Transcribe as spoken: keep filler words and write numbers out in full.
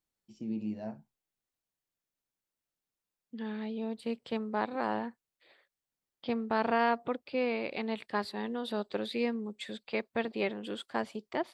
visibilidad. Ay, oye, qué embarrada. Qué embarrada porque en el caso de nosotros y de muchos que perdieron sus casitas,